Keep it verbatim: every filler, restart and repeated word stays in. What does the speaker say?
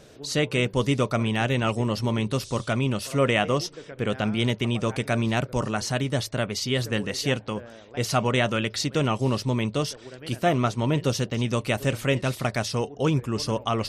Sé que he podido caminar en algunos momentos por caminos floreados, pero también he tenido que caminar por las áridas travesías del desierto. He saboreado el éxito en algunos momentos, quizá en más momentos he tenido que hacer frente al fracaso o incluso a los